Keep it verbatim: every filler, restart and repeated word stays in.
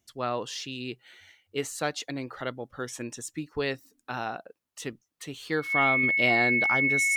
well. She is such an incredible person to speak with, uh, to to hear from, and I'm just